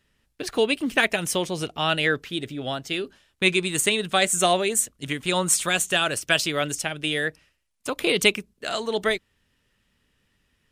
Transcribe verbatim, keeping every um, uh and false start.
But it's cool. We can connect on socials at On Air Pete if you want to. I'm going to give you the same advice as always. If you're feeling stressed out, especially around this time of the year, it's okay to take a little break.